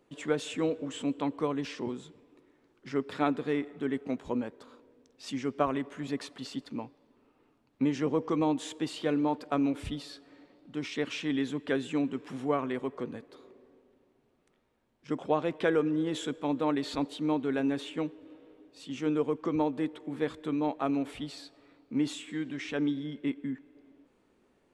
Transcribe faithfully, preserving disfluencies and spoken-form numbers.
situation où sont encore les choses, je craindrais de les compromettre si je parlais plus explicitement. Mais je recommande spécialement à mon fils de chercher les occasions de pouvoir les reconnaître. Je croirais calomnier cependant les sentiments de la nation si je ne recommandais ouvertement à mon fils messieurs de Chamilly et Hue.